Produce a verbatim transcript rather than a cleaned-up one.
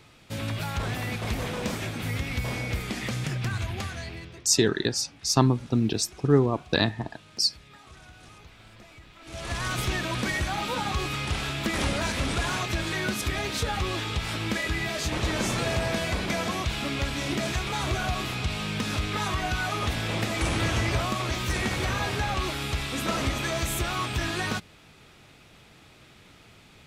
Serious, some of them just threw up their hands.